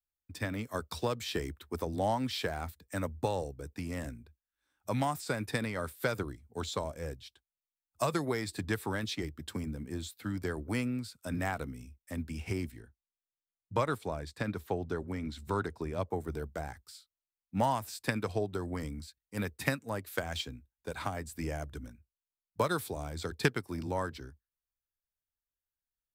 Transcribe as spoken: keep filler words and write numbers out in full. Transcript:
antennae are club-shaped with a long shaft and a bulb at the end. A moth's antennae are feathery or saw-edged. Other ways to differentiate between them is through their wings, anatomy, and behavior. Butterflies tend to fold their wings vertically up over their backs. Moths tend to hold their wings in a tent-like fashion that hides the abdomen. Butterflies are typically larger,